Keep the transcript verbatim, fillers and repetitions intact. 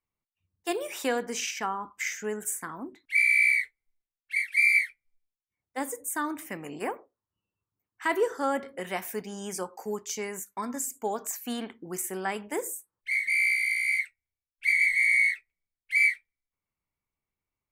Can you hear the sharp, shrill sound? Does it sound familiar? Have you heard referees or coaches on the sports field whistle like this?